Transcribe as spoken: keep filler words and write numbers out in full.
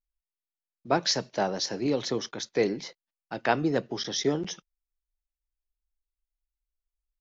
Va acceptar de cedir els seus castells a canvi de possessions.